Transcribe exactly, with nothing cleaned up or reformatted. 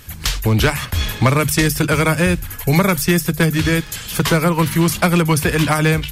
ونجح مرة بسياسة الإغراءات ومرة بسياسة التهديدات في التغلغل في وسط أغلب وسائل الإعلام